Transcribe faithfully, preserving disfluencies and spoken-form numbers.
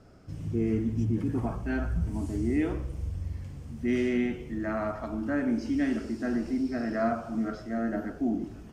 del Instituto Pasteur de Montevideo, de la Facultad de Medicina y el Hospital de Clínicas de la Universidad de la República.